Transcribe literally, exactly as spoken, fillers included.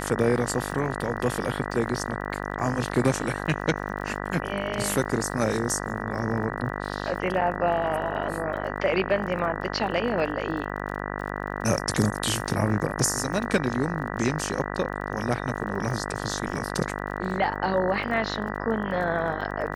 في دايرة صفرا، وتقعد بقى في الآخر تلاقي جسمك عمل كده في الآخر. مش ياه، فاكر اسمها ايه بس كنا بنلعبها برضه. دي لعبة أنا تقريبا دي ما عدتش عليا ولا إيه؟ لا انت كده ما كنتش بتلعبي بقى، بس زمان كان اليوم بيمشي أبطأ ولا احنا كنا بنلاحظ التفاصيل أكتر؟ لا، هو احنا عشان كنا